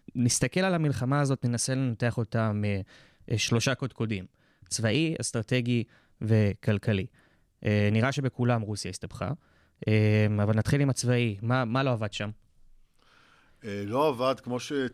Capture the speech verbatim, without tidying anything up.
נסתכל על המלחמה הזאת, ננסה לנתח אותה משלושה קודקודים, צבאי, אסטרטגי וכלכלי. נראה שבכולם רוסיה הסתבכה, אבל נתחיל עם הצבאי. מה, מה לא עבד שם? לא עבד כמו